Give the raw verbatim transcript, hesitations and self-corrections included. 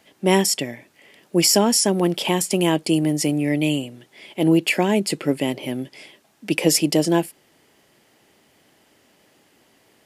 "Master, we saw someone casting out demons in your name, and we tried to prevent him because he does not